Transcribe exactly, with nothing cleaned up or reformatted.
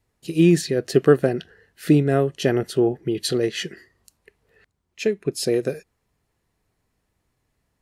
it easier to prevent female genital mutilation. Chope would say that